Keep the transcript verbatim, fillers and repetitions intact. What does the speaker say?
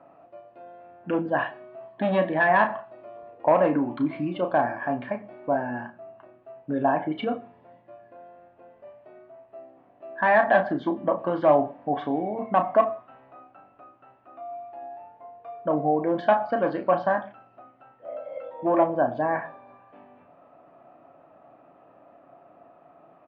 đơn giản. Tuy nhiên thì hai át có đầy đủ túi khí cho cả hành khách và người lái phía trước. hai át đang sử dụng động cơ dầu hộp số năm cấp. Đồng hồ đơn sắc rất là dễ quan sát. Vô lăng giãn ra.